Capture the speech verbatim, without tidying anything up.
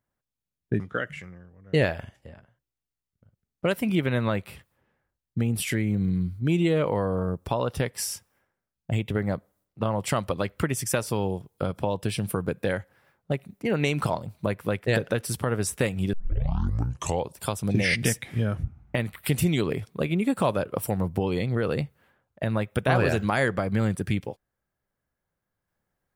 they, correction or whatever. Yeah, yeah. But I think even in like mainstream media or politics, I hate to bring up Donald Trump, but like pretty successful uh, politician for a bit there. Like, you know, name calling, like like yeah. that, that's just part of his thing. He just call call someone names, shtick, yeah, and continually, like, and you could call that a form of bullying, really, and like, but that oh, was yeah. admired by millions of people.